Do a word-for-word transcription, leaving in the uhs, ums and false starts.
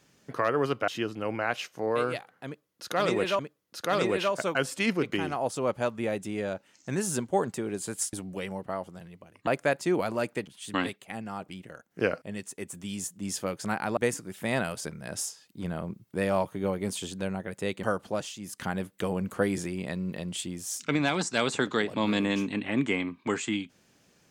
Carter was a bad. She is no match for yeah. I mean, Scarlet I mean, Witch. Al- Scarlet I mean, Witch, also, as Steve would it be. It kind of also upheld the idea, and this is important to it, is it's way more powerful than anybody. I like that too. I like that she, right. they cannot beat her. Yeah, and it's it's these these folks, and I, I like basically Thanos in this. You know, they all could go against her. They're not going to take her. Plus, she's kind of going crazy, and and she's. I mean, that was that was her great moment in, in Endgame, where she